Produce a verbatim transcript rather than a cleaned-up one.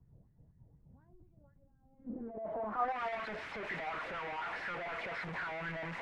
How long I just take your dog for a walk, so that'll kill some time, and then